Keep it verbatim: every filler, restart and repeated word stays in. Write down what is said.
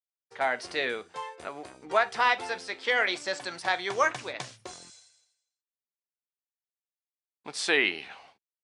cards too. Uh, what types of security systems have you worked with? Let's see.